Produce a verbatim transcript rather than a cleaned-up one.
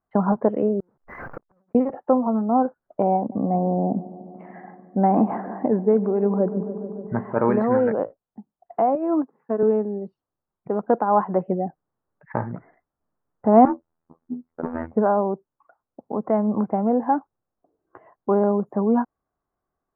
عشان خاطر ايه تيجي تحطهم على النار آه ما ي... ما ي... ازاي بيقولوها دي، ما اللي تفرولش هو منك. يبقى ايوه متفرولش، تبقى قطعة واحدة كده. فاهمك. تمام. تمام. تبقى وت... وتعم... وتعملها و- وتسويها